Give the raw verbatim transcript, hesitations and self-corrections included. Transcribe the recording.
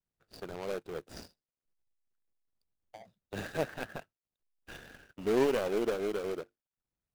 Se enamora de tu ex. Dura, dura, dura, dura.